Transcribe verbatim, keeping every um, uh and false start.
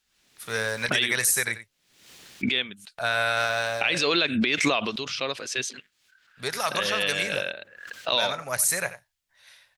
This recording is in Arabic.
في نادي الرجال أيوه. السري. جامد. آه عايز اقول لك بيطلع بدور شرف اساسا. بيطلع دور شرف جميله اه بأمانة مؤثره.